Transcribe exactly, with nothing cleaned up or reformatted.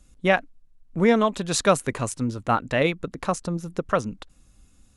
Yet, we are not to discuss the customs of that day, but the customs of the present.